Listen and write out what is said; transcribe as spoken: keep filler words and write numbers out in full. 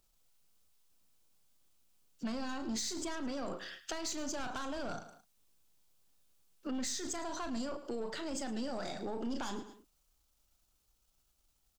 没有啊，你释迦没有，张十六叫巴勒。我们释迦的话没有，我看了一下没有哎，我你把。